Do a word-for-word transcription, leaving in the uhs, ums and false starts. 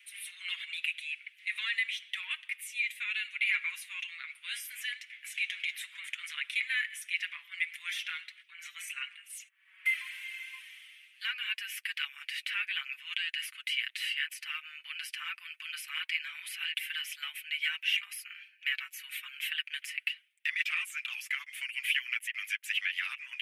So noch nie gegeben. Wir wollen nämlich dort gezielt fördern, wo die Herausforderungen am größten sind. Es geht um die Zukunft unserer Kinder, es geht aber auch um den Wohlstand unseres Landes. Lange hat es gedauert. Tagelang wurde diskutiert. Jetzt haben Bundestag und Bundesrat den Haushalt für das laufende Jahr beschlossen. Mehr dazu von Philipp Nützig. Im Etat sind Ausgaben von rund vierhundertsiebenundsiebzig Milliarden und